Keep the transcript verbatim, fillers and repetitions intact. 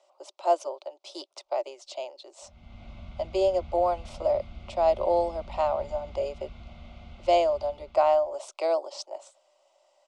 was puzzled and piqued by these changes, and being a born flirt, tried all her powers on David, veiled under guileless girlishness.